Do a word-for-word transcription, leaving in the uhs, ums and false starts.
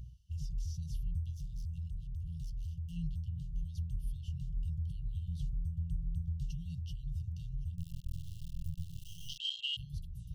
A successful businessman was and WordPress professional and power user. Join Jonathan Dinwiddie.